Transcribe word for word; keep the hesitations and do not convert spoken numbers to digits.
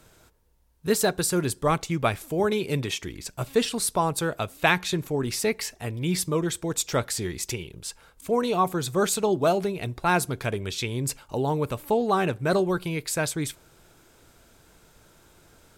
This episode is brought to you by Forney Industries, official sponsor of Faction forty-six and Nice Motorsports Truck Series teams. Forney offers versatile welding and plasma cutting machines, along with a full line of metalworking accessories.